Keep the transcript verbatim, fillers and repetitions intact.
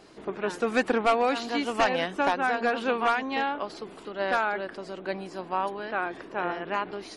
Po prostu wytrwałości, zaangażowania, serca, tak, zaangażowania tych osób, które, tak. które to zorganizowały, tak, tak. radość